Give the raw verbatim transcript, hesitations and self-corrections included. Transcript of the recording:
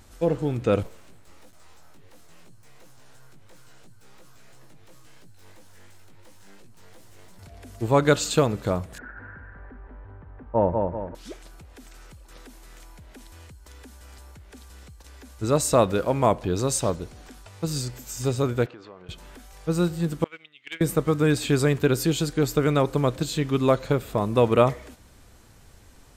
For Hunter. Uwaga, czcionka. O, o. Zasady, o mapie, zasady. Zasady takie złamiesz. Zasady nietypowe minigry, więc na pewno jest się zainteresuje. Wszystko jest ustawione automatycznie. Good luck, have fun. Dobra.